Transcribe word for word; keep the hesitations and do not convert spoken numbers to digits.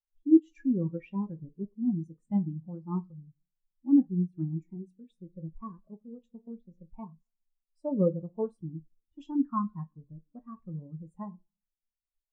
A huge tree overshadowed it, with limbs extending horizontally. One of these ran transversely to the path over which the horses had passed, so low that a horseman, to shun contact with it, would have to lower his head.